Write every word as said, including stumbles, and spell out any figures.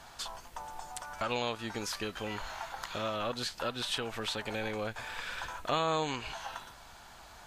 I don't know if you can skip them. Uh, I'll just I'll just chill for a second anyway. Um,